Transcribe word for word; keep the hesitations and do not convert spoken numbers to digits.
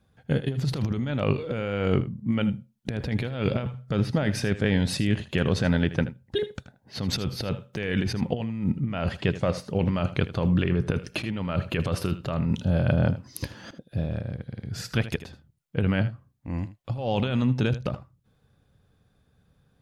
Jag förstår vad du menar. Men det jag tänker här, Apples MagSafe är ju en cirkel och sen en liten blipp. Som så, så att det är liksom on-märket, fast on-märket har blivit ett kvinnomärke fast utan eh, eh, strecket. Är du med? Mm. Har den inte detta?